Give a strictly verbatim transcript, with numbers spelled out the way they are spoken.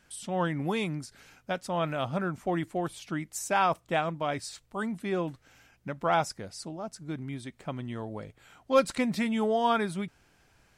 Soaring Wings. That's on one hundred forty-fourth Street South down by Springfield, Nebraska. So lots of good music coming your way. Well, let's continue on as we